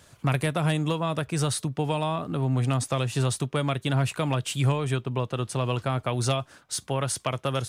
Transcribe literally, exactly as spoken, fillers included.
Markéta Heindlová taky zastupovala, nebo možná stále ještě zastupuje Martina Haška mladšího, že to byla ta docela velká kauza, spor Sparta versus